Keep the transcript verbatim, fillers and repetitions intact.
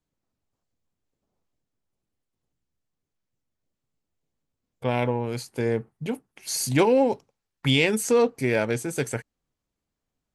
Claro, este, yo, yo pienso que a veces